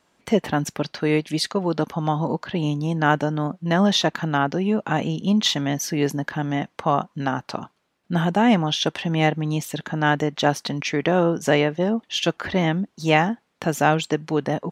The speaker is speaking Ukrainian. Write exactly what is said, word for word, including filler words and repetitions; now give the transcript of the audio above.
транспортують військову допомогу Україні, надану не лише Канадою, а й іншими союзниками по НАТО. Нагадаємо, що прем'єр-міністр Канади Джастін Трюдо заявив, що Крим є та завжди буде